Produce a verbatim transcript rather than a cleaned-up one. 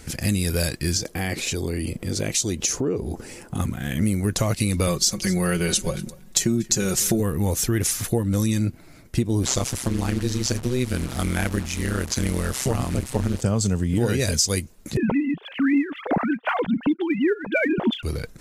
if any of that is actually is actually true. Um, I mean, we're talking about something where there's what two to four, well, three to four million people who suffer from Lyme disease, I believe, and on an average year, it's anywhere from like four hundred thousand every year. Well, yeah, it's like with it.